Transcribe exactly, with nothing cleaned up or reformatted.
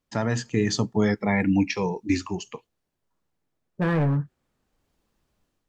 sabes que eso puede traer mucho disgusto. Claro.